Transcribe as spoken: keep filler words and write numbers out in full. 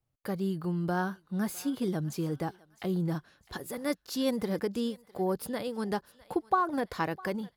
ꯀꯔꯤꯒꯨꯝꯕ ꯉꯁꯤꯒꯤ ꯂꯝꯖꯦꯜꯗ ꯑꯩꯅ ꯐꯖꯅ ꯆꯦꯟꯗ꯭ꯔꯒꯗꯤ ꯀꯣꯆꯅ ꯑꯩꯉꯣꯟꯗ ꯈꯨꯄꯥꯛꯅ ꯊꯥꯔꯛꯀꯅꯤ꯫